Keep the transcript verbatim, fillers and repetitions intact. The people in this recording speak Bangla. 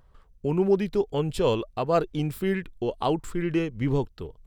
অনুমোদিত অঞ্চল আবার ইনফিল্ড ও আউটফিল্ডে বিভক্ত।